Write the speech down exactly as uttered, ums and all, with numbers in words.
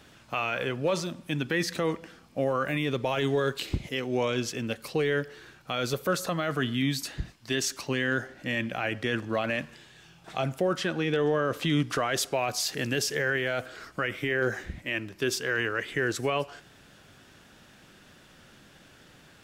Uh, it wasn't in the base coat or any of the bodywork. It was in the clear. Uh, it was the first time I ever used this clear, and I did run it. Unfortunately, there were a few dry spots in this area right here and this area right here as well.